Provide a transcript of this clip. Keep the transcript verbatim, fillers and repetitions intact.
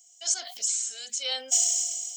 就是时间